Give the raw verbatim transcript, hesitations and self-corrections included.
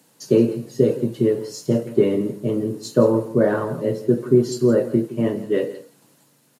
State executives stepped in and installed Rao as the pre-selected candidate.